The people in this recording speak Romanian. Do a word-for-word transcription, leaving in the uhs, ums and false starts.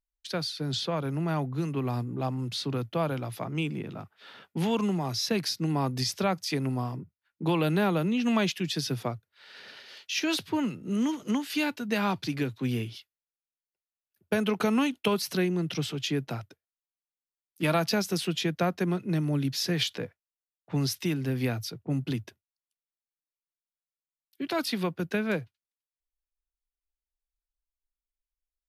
ăștia sensoare, nu mai au gândul la, la măsurătoare, la familie, la... vor numai sex, numai distracție, numai golăneală, nici nu mai știu ce să fac. Și eu spun, nu, nu fii atât de aprigă cu ei. Pentru că noi toți trăim într-o societate. Iar această societate ne molipsește cu un stil de viață cumplit. Uitați-vă pe T V.